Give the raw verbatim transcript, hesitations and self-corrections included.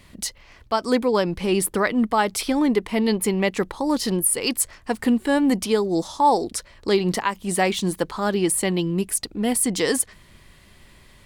But Liberal M Ps threatened by Teal independents in metropolitan seats have confirmed the deal will hold, leading to accusations the party is sending mixed messages.